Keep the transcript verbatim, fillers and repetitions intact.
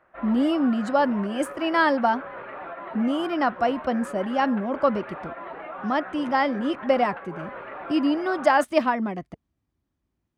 ನೀವ್ ನಿಜ್ವಾದ್ ಮೇಸ್ತ್ರಿನ ಅಲ್ವಾ? ನೀರಿನ ಪೈಪನ್ ಸರಿಯಾಗ್ ನೋಡ್ಕೋಬೇಕಿತ್ತು, ಮತ್ ಈಗ ಲೀಕ್ ಬೇರೆ ಆಗ್ತಿದೆ. ಇದ್ ಇನ್ನೂ ಜಾಸ್ತಿ ಹಾಳ್ ಮಾಡತ್ತೆ.